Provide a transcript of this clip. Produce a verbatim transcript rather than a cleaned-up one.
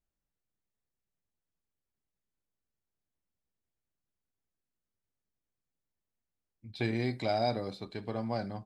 Sí, claro, esos tiempos eran buenos.